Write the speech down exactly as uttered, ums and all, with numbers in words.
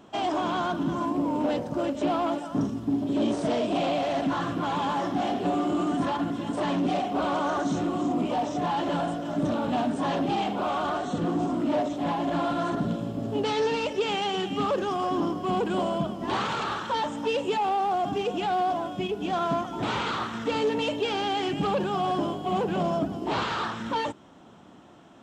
هموت کجاست کیسه محمل دوزم سنگ باشویش نلاست جونم سنگ باشویش نلاست دل میگه برو برو پس بیا بیا بیا دل میگه برو برو